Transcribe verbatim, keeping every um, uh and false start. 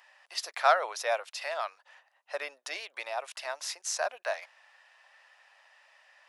Mister Curra was out of town, had indeed been out of town since Saturday.